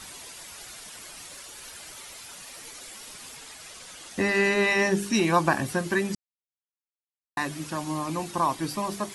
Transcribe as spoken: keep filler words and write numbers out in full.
Eh, sì, vabbè, sempre in eh, diciamo, non proprio. Sono stato